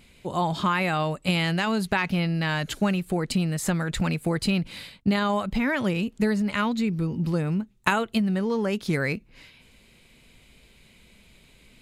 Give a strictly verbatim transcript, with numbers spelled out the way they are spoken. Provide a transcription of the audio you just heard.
Ohio, and that was back in uh, twenty fourteen, the summer of twenty fourteen. Now, apparently, there's an algae bloom out in the middle of Lake Erie.